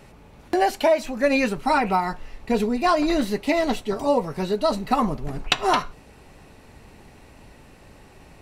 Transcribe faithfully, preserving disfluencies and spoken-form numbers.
In this case, we're going to use a pry bar because we got to use the canister over because it doesn't come with one. Ah!